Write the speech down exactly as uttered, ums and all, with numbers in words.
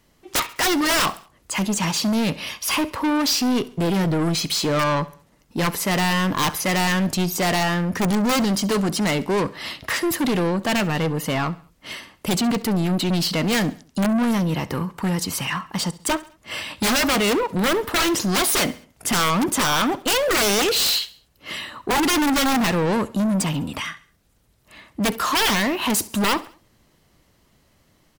쫙 깔고요. 자기 자신을 살포시 내려놓으십시오. 옆 사람, 앞 사람, 뒷 사람, 그 누구의 눈치도 보지 말고 큰 소리로 따라 말해보세요. 대중교통 이용 중이시라면 입모양이라도 보여주세요. 아셨죠? 영어 발음 원 포인트 레슨 정정 English. 오늘의 문장은 바로 이 문장입니다. The car has blocked